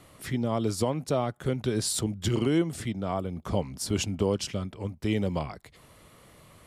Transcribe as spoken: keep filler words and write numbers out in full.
Finale Sonntag könnte es zum Dröm-Finalen kommen zwischen Deutschland und Dänemark.